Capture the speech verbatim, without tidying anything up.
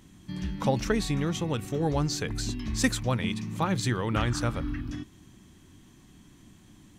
Call Tracy Nursel at four one six, six one eight, five zero nine seven.